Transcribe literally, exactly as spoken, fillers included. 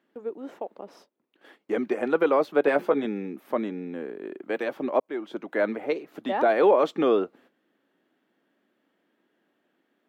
du vil udfordres? Jamen, det handler vel også, hvad det er for en, for en, øh, hvad det er for en oplevelse, du gerne vil have. Fordi ja. der er jo også noget...